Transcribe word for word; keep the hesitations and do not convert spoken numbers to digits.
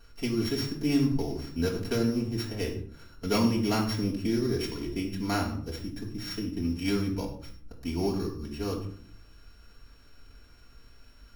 He resisted the impulse, never turning his head, and only glancing curiously at each man as he took his seat in the jury box at the order of the judge.